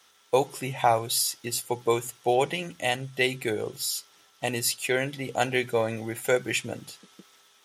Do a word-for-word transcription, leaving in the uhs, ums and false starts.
Oakley House is for both boarding and day girls, and is currently undergoing refurbishment.